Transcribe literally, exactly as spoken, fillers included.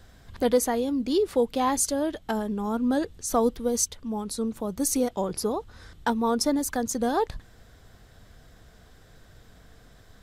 That is, I M D forecasted a normal southwest monsoon for this year also. A monsoon is considered